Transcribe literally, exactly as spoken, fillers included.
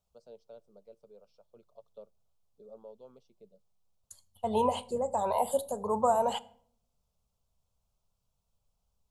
مثلا يشتغل في المجال فبيرشحوا لك اكتر، بيبقى الموضوع ماشي كده. خليني احكي لك عن اخر تجربة انا